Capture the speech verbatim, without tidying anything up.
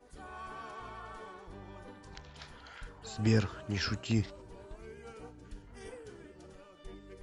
сбер не шути